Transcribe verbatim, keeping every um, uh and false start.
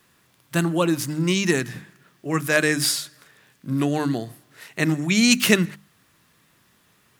than what is needed or that is normal. And we can